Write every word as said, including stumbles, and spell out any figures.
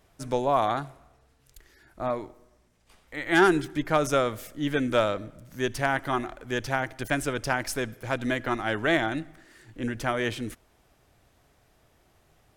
Hezbollah, uh, and because of even the the attack on the attack defensive attacks they've had to make on Iran in retaliation for